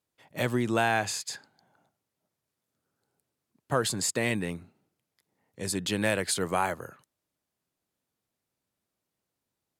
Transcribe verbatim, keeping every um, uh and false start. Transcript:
every last person standing is a genetic survivor.